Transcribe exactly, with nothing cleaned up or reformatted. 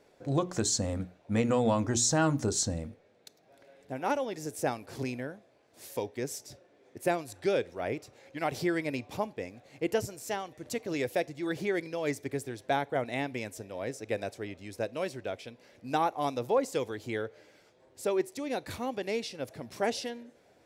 look the same may no longer sound the same. Now, not only does it sound cleaner, focused, it sounds good, right? You're not hearing any pumping. It doesn't sound particularly affected. You were hearing noise because there's background ambience and noise. Again, that's where you'd use that noise reduction, not on the voiceover here. So it's doing a combination of compression,